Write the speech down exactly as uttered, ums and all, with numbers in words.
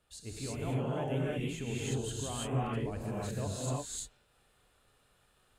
If you're not already, be sure to subscribe to My First Stop.